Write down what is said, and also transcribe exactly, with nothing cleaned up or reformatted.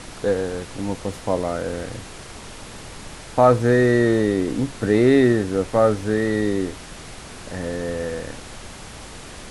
é, como eu posso falar, é, fazer empresa, fazer é,